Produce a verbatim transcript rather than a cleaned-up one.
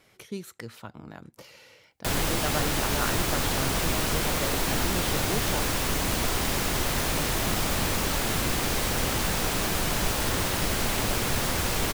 Kriegsgefangene. Damit sind aber nicht alle einverstanden und so hat der italienische Botschafter